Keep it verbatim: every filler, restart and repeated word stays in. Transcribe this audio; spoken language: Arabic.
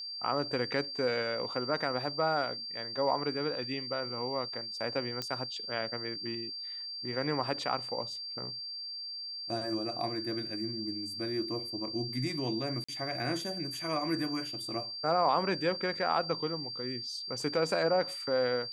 عمل تراكات آه، وخلي بالك انا بحب بقى يعني جو عمرو دياب القديم بقى، اللي هو كان ساعتها بيمثل حدش يعني، كان بي بي- بيغني وما حدش عارفه اصلا، فاهم؟ ايوه، لا عمرو دياب القديم بالنسبه لي تحفه برضه، والجديد والله ما فيش حاجه يعني، انا شايف ان مفيش حاجه عمرو دياب وحشه بصراحه. لا لا، عمرو دياب كده كده عدى كل المقاييس. بس انت مثلا ايه رايك في